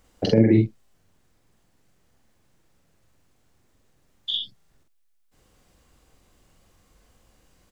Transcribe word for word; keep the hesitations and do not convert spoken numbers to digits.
هتعمل ايه؟